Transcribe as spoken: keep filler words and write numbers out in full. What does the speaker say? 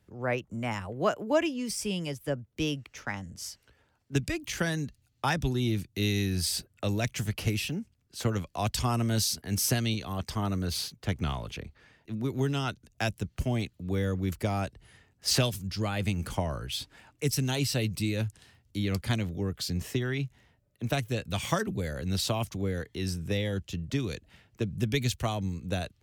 right now? What What are you seeing as the big trends? The big trend, I believe, is electrification, sort of autonomous and semi-autonomous technology. We're not at the point where we've got self-driving cars. It's a nice idea, you know, kind of works in theory. In fact, the, the hardware and the software is there to do it. The the biggest problem that